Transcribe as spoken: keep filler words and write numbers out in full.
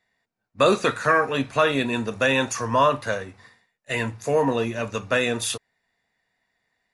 Both are currently playing in the band Tremonti and formerly of the band